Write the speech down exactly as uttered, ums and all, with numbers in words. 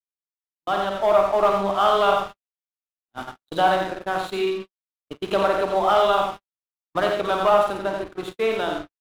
Banyak orang-orang mu'alaf, nah, saudara yang terkasih, ketika mereka mu'alaf, mereka membahas tentang kekristenan,